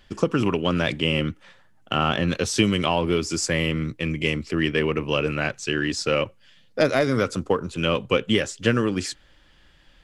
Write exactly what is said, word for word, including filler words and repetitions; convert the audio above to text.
the Clippers would have won that game. Uh, and assuming all goes the same in game three, they would have led in that series. So that, I think that's important to note. But yes, generally